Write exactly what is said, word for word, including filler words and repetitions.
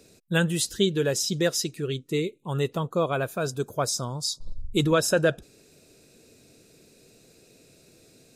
L'industrie de la cybersécurité en est encore à la phase de croissance et doit s'adapter